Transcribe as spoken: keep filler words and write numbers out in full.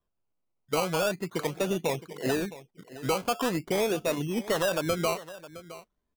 Donc voilà, c'est comme ça que je pense. Et donc chaque week-end, le samedi, quand même, à la même heure.